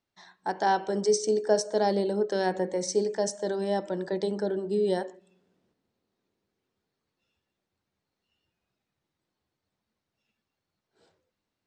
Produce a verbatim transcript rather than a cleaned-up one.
आता आपण जे सिल्क अस्तर आलेलं होतं, आता त्या सिल्क अस्तर हे आपण कटिंग करून घेऊयात.